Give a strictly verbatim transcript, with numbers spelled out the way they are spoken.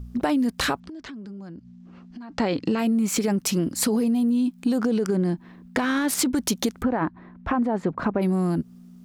बायनो थाबनो थांदोंमोन नाथाय लाइननि सिगांथिं सौहैनायनि लोगो लोगोनो गासिबो टिकेटफोरा फानजाजोबखाबायमोन।